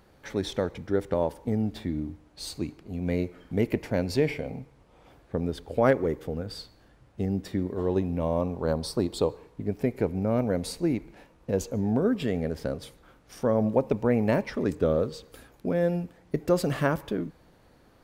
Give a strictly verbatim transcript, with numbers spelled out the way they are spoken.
actually start to drift off into sleep. You may make a transition from this quiet wakefulness into early non-R E M sleep. So you can think of non-R E M sleep as emerging, in a sense, from what the brain naturally does when it doesn't have to